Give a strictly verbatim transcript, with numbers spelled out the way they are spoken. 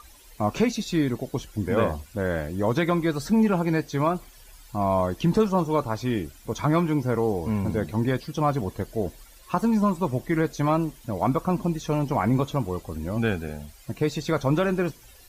어, 케이씨씨를 꼽고 싶은데요. 네. 네, 어제 경기에서 승리를 하긴 했지만 어, 김태수 선수가 다시 또 장염 증세로 음. 현재 경기에 출전하지 못했고 하승진 선수도 복귀를 했지만 완벽한 컨디션은 좀 아닌 것처럼 보였거든요. 네네. 케이씨씨가 전자랜드를